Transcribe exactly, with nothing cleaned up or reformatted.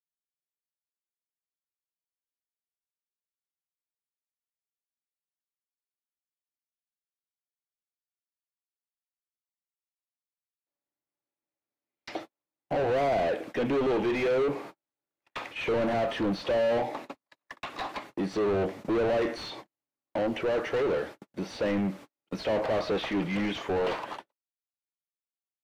Alright, gonna do a little video showing how to install these little wheel lights onto our trailer. The same install process you would use for